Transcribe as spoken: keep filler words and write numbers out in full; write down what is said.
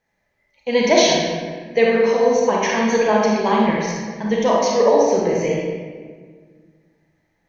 In addition, there were calls by transatlantic liners, and the docks were also busy.